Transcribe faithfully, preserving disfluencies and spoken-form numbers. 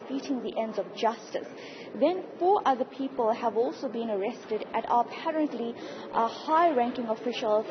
defeating the ends of justice. Then four other people have also been arrested and are apparently uh, high-ranking officials